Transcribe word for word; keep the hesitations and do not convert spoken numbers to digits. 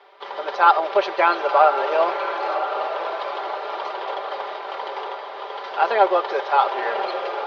from the top. I'm gonna push him down to the bottom of the hill. I think I'll go up to the top here.